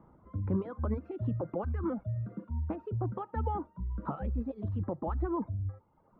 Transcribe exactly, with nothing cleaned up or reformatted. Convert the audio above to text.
¡Qué miedo con ese hipopótamo! ¡Es hipopótamo! ¡Oh, ese es el hipopótamo!